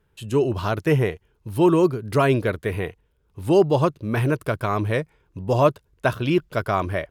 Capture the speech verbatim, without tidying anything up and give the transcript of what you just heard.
جو ابھارتے ہیں وہ لوگ ڈرائنگ کرتے ہیں وہ بہت محنت کا کام ہے بہت تخلیق کا کام ہے.